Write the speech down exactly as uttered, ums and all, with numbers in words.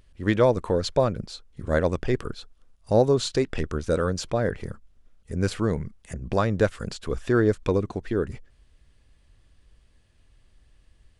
You read all the correspondence. You write all the papers. All those state papers that are inspired here, in this room, in blind deference to a theory of political purity.